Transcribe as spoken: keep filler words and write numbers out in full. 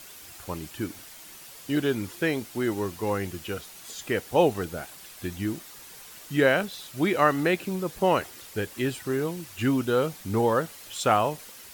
twenty-two. You didn't think we were going to just skip over that, did you? Yes, we are making the point that Israel, Judah, north, south,